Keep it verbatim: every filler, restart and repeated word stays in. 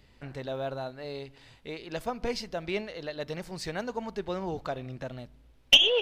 La verdad. Eh, eh, ¿La fanpage también la, la tenés funcionando? ¿Cómo te podemos buscar en internet? Sí,